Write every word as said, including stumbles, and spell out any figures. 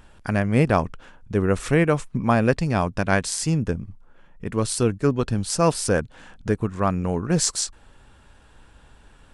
and I made out they were afraid of my letting out that I had seen them. It was Sir Gilbert himself said they could run no risks.